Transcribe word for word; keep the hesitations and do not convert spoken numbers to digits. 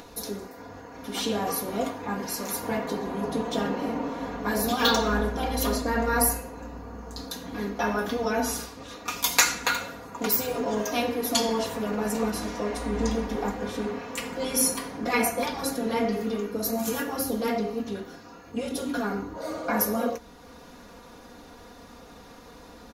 to, to share as well, and subscribe to the YouTube channel. As well as our returning subscribers and our viewers, we say, oh, thank you so much for your maximum support. We really do appreciate. Please, guys, help us to like the video, because when you help us to like the video, YouTube can as well